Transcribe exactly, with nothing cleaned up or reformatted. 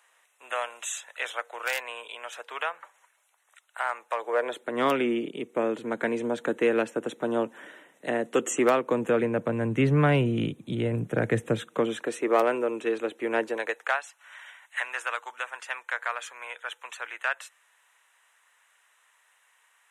doncs és recurrent i, i no s'atura. Um, pel govern espanyol i, i pels mecanismes que té l'estat espanyol, eh, tot s'hi val contra l'independentisme i, i entre aquestes coses que s'hi valen doncs és l'espionatge en aquest cas. Hem, des de la CUP defensem que cal assumir responsabilitats